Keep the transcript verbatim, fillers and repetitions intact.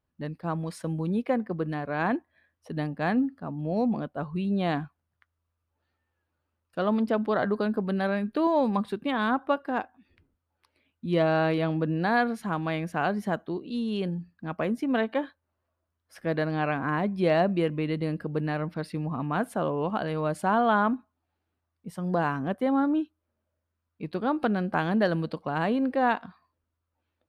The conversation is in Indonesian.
dan kamu sembunyikan kebenaran, sedangkan kamu mengetahuinya. Kalau mencampur adukan kebenaran itu maksudnya apa, Kak? Ya, yang benar sama yang salah disatuin. Ngapain sih mereka? Sekadar ngarang aja biar beda dengan kebenaran versi Muhammad Shallallahu Alaihi Wasallam. Iseng banget ya, Mami. Itu kan penentangan dalam bentuk lain, Kak.